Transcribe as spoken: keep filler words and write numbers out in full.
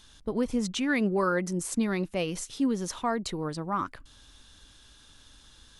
But with his jeering words and sneering face, he was as hard to her as a rock.